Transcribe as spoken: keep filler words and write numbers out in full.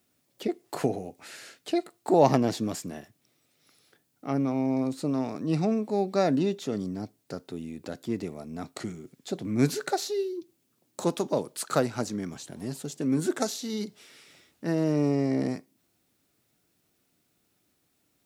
結構結構話しますね。あのその日本語が流暢になったというだけではなく、ちょっと難しい言葉を使い始めましたね。そして難しい、えー